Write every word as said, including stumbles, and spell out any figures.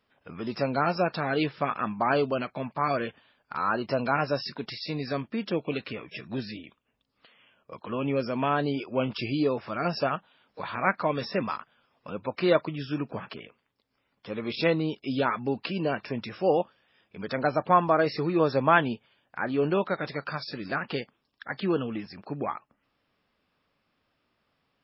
vilitangaza taarifa ambayo bwana Compaore alitangaza siku tisini za mpito kuelekea uchaguzi. Wakoloni wa zamani wa nchi hiyo Ufaransa kwa haraka wamesema wamepokea kujiuzulu kwake. Televisheni ya Burkina ishirini na nne imetangaza kwamba rais huyo wa zamani aliondoka katika kasri lake akiwa na ulinzi mkubwa.